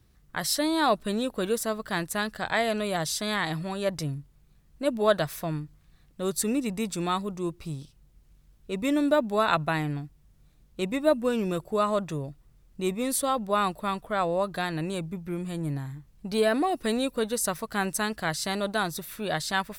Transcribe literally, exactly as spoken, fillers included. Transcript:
Ahyɛn a ɔpanyin Kwadwo Safo Kantanka ayɛ no yɛ ahyɛn a ɛho yɛ den, ne boɔ da fam, na otumi didi dwuma ahodoɔ pii. Ebinom bɛboa aban no, ebi bɛboa nnwumakuo ahodoɔ, na ebi nso aboa ankorankora a wɔwɔ Ghana ne Abibirim ha nyinaa. Deɛ ɛma ɔpanyin Kwadwo Safo Kantanka ahyɛn no da nso firi ahyɛn